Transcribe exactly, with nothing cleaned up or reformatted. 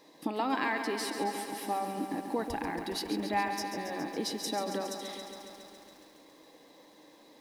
van lange aard is of van uh, korte aard. Dus inderdaad uh, is het zo dat